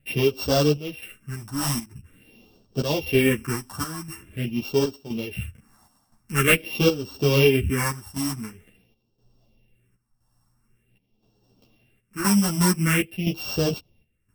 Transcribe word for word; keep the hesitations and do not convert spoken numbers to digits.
short-sightedness, and greed, but also of great courage and resourcefulness. I'd like to share this story with you all this evening. During the mid-nineteenth century,